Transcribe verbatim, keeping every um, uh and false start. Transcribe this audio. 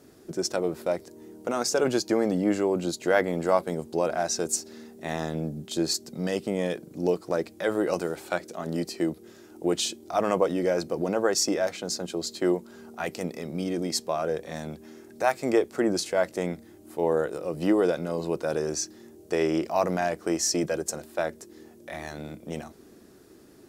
with this type of effect. But now instead of just doing the usual just dragging and dropping of blood assets and just making it look like every other effect on YouTube, which I don't know about you guys, but whenever I see Action Essentials two, I can immediately spot it, and that can get pretty distracting for a viewer that knows what that is. They automatically see that it's an effect, and you know,